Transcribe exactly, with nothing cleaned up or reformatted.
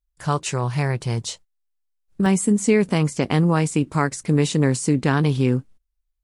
Cultural heritage. My sincere thanks to N Y C Parks Commissioner Sue Donahue,